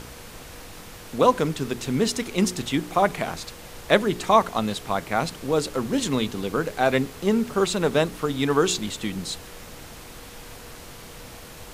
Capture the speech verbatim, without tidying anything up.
Welcome to the Thomistic Institute podcast. Every talk on this podcast was originally delivered at an in-person event for university students.